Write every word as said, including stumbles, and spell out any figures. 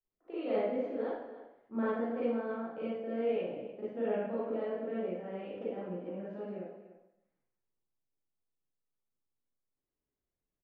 Actividades de ciudad, más al tema este de, de explorar un poco la naturaleza de, que también tiene nuestra ciudad.